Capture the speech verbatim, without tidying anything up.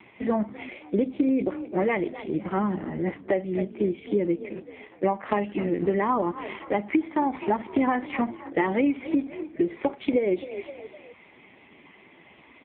Donc, l'équilibre, voilà l'équilibre, hein, la stabilité ici avec euh, l'ancrage de l'arbre, la puissance, l'inspiration, la réussite, le sortilège.